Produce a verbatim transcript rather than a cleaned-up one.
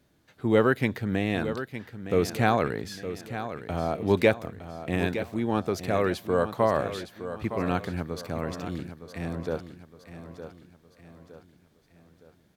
Whoever can command, Whoever can command those calories, command those calories uh, will get them. Uh, and we'll if we want those and calories for our cars, calories for our people cars, are not going to have those calories to eat. And, uh, and uh,